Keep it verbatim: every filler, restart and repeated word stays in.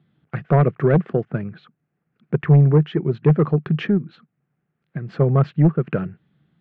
I thought of dreadful things, between which it was difficult to choose, and so must you have done.